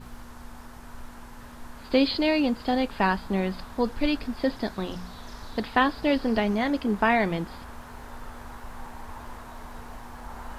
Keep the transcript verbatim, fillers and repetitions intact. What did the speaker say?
Stationary and static fasteners hold pretty consistently, but fasteners in dynamic environments